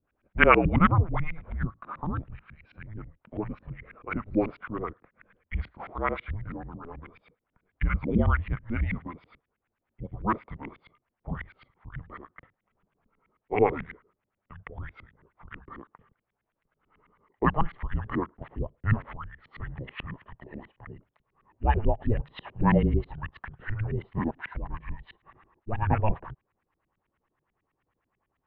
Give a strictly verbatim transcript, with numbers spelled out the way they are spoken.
Now, whatever way you're currently facing, and honestly, I have lost track, is crashing down around us. It has already hit many of us. Will the rest of us brace for impact? I am bracing for impact. I braced for impact before every single shift at the hospital. When workload swells amidst continual setup shortages, when the number of